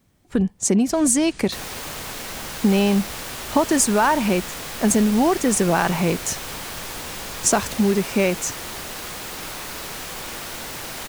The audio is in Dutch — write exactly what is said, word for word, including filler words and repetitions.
Zijn niet onzeker. Nee, God is waarheid en zijn woord is de waarheid. Zachtmoedigheid.